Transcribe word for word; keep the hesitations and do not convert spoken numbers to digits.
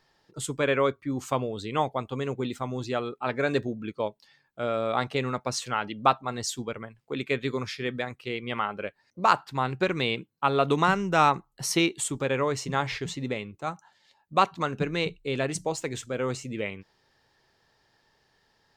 supereroi più famosi, no? Quantomeno quelli famosi al, al grande pubblico, uh, anche non appassionati, Batman e Superman, quelli che riconoscerebbe anche mia madre. Batman, per me, alla domanda se supereroe si nasce o si diventa, Batman per me è la risposta che supereroe si diventa.